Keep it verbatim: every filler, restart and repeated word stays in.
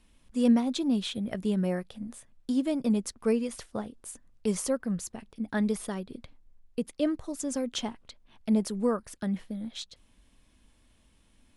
The imagination of the Americans, even in its greatest flights, is circumspect and undecided. Its impulses are checked, and its works unfinished.